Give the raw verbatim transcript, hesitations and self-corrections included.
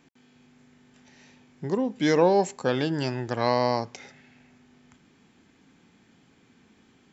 группировка ленинград